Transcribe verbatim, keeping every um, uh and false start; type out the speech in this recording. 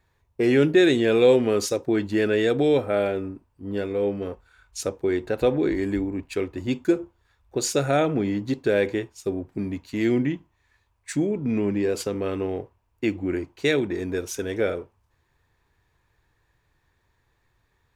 e yontere nyalawma sappo e jeenayabo ha nyalawma sappo e tatabo e lewru colte hikka ko saha mo yejjitaake sabu pundi kewndi cuudnodi asamano e gure kewde e nder Sénégal.